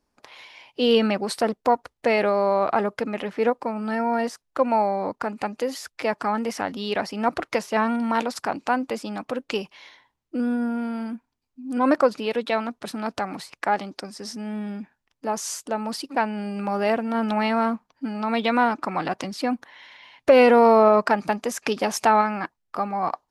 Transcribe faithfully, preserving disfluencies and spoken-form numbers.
Y me gusta el pop, pero a lo que me refiero con nuevo es como cantantes que acaban de salir, así no porque sean malos cantantes, sino porque mm, no me considero ya una persona tan musical, entonces mm, las, la música moderna, nueva, no me llama como la atención, pero cantantes que ya estaban como